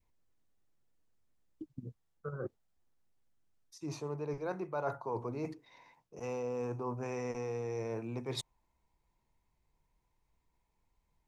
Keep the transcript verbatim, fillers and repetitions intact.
Eh, Sì, sono delle grandi baraccopoli eh, dove le persone